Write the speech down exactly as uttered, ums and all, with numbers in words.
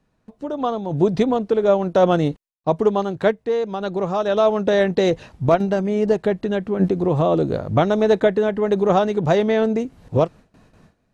అప్పుడు మనము బుద్ధిమంతులుగా ఉంటామని. అప్పుడు మనం కట్టే మన గృహాలు ఎలా ఉంటాయంటే బండ మీద కట్టినటువంటి గృహాలుగా. బండ మీద కట్టినటువంటి గృహానికి భయమే ఉంది.